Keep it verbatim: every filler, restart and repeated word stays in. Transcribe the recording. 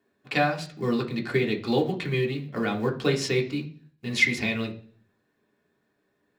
Podcast, we're looking to create a global community around workplace safety. The industry's handling